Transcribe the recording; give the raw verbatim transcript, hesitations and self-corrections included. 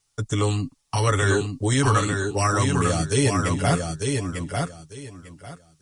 அவர்கள் உயிருடன் வாழ முடியாது என்கின்றார்.